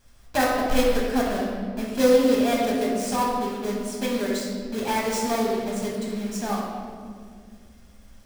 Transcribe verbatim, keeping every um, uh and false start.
Out the paper cutter, and feeling the edge of it softly with his fingers, he added slowly as if to himself,